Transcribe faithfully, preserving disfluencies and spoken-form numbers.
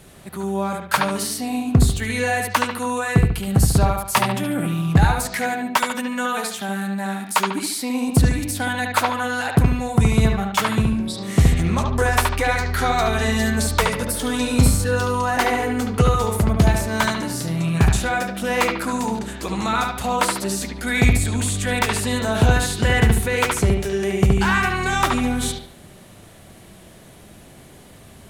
Like a watercolor scene, streetlights blink awake in a soft tangerine. I was cutting through the noise, trying not to be seen, till you turned that corner like a movie in my dreams. And my breath got caught in the space between your silhouette and the glow from a passing limousine. I tried to play it cool, but my pulse disagreed. Two strangers in the hush, letting fate take the lead. I don't know you.